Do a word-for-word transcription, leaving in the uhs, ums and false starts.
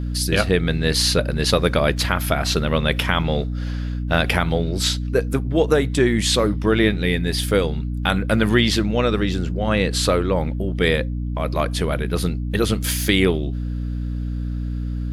It's yep. him and this uh, and this other guy, Tafas, and they're on their camel uh, camels. The, the, what they do so brilliantly in this film, and, and the reason, one of the reasons why it's so long, albeit I'd like to add, it doesn't it doesn't feel